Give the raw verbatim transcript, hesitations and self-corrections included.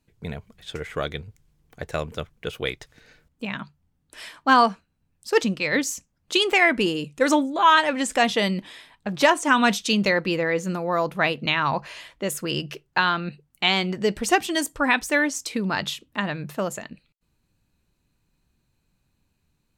you know, I sort of shrug and I tell him to just wait. Yeah. Well, switching gears, gene therapy. There's a lot of discussion of just how much gene therapy there is in the world right now this week. Um, and the perception is perhaps there is too much. Adam, fill us in.